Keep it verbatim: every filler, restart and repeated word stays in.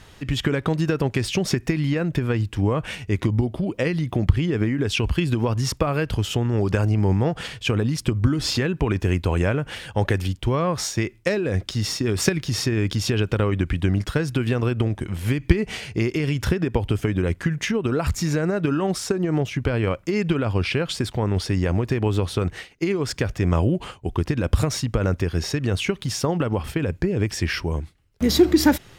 Et puisque la candidate en question c'était Liane Tevaitua et que beaucoup, elle y compris, avaient eu la surprise de voir disparaître son nom au dernier moment sur la liste bleu ciel pour les territoriales. En cas de victoire, c'est elle, qui, celle qui, qui siège à Taraoi depuis deux mille treize, deviendrait donc V P et hériterait des portefeuilles de la culture, de l'artisanat, de l'enseignement supérieur et de la recherche. C'est ce qu'ont annoncé hier Moetai Brotherson et Oscar Temaru, aux côtés de la principale intéressée bien sûr, qui semble avoir fait la paix avec ses choix. Bien sûr que ça